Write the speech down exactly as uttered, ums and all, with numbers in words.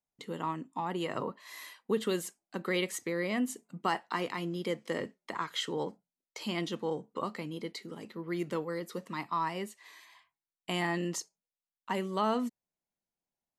to it on audio, which was a great experience, but I, I needed the, the actual tangible book. I needed to like read the words with my eyes. And I love